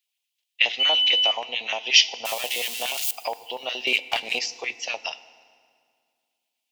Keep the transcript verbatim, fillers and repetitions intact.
Ernalketa honen arrisku nabariena haurdunaldi anizkoitza da.